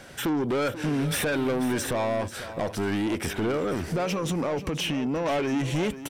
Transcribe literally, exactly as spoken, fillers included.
Sode, selv om vi sa at vi ikke skulle gjøre det. Det er sånn som Al Pacino er i Hit.